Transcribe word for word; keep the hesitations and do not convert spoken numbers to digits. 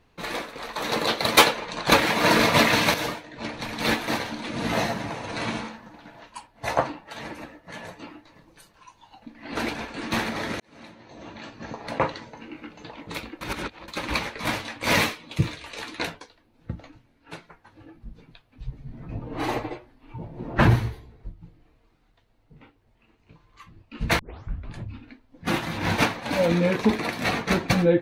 And they took